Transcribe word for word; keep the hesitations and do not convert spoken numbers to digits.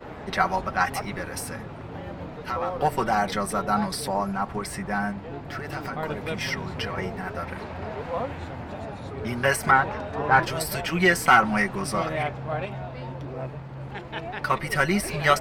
جواب قطعی برسه. توقف و درجا زدن و سوال نپرسیدن توی تفکر پیشرو جایی نداره. این قسمت در جستجوی سرمایه گذار. کاپیتالیسم یا